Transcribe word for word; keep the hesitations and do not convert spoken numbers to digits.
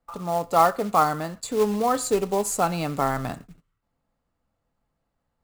optimal dark environment to a more suitable sunny environment.